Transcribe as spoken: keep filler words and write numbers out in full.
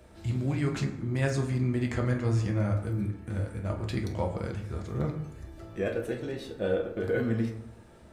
Immudio klingt mehr so wie ein Medikament, was ich in der, in, in der Apotheke brauche, ehrlich gesagt, oder? Ja, tatsächlich äh, hören wir nicht